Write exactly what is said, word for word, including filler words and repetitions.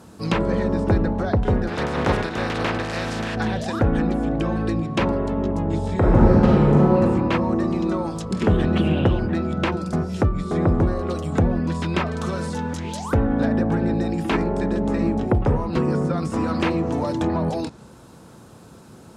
Overhead is like the back, the mix of the lens on the edge. I had to let, and if you don't, then you don't. You see well, you won't. If you know, then you know. And if you don't, then you don't. You see well or you won't, listen up, cause like they're bringing anything to the table. Bro, I'm not your son, see I'm able, I do my own.